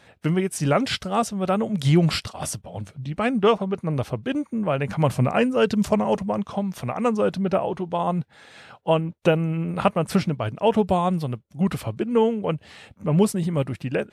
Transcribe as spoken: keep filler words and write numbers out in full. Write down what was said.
wenn wir jetzt die Landstraße, wenn wir da eine Umgehungsstraße bauen würden, die beiden Dörfer miteinander verbinden, weil dann kann man von der einen Seite von der Autobahn kommen, von der anderen Seite mit der Autobahn und dann hat man zwischen den beiden Autobahnen so eine gute Verbindung und man muss nicht immer durch die